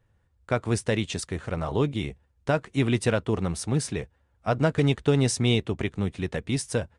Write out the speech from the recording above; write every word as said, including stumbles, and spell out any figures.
как в исторической хронологии, так и в литературном смысле, однако никто не смеет упрекнуть летописца